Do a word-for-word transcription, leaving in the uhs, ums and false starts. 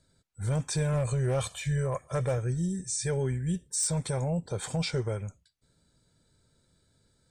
vingt et un rue Arthur Habary, zéro huit, cent quarante à Francheval